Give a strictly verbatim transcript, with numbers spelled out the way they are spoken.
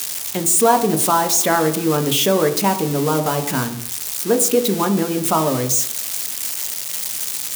and slapping a five star review on the show or tapping the love icon. Let's get to one million followers.